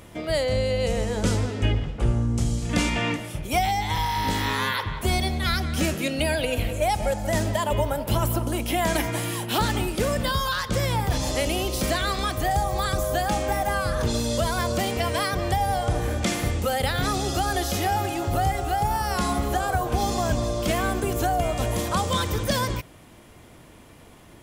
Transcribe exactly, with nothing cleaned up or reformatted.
Man. Yeah, didn't I give you nearly everything that a woman possibly can? Honey, you know I did. And each time I tell myself that I, well, I think I've had enough. But I'm gonna show you, baby, that a woman can be tough. I want you to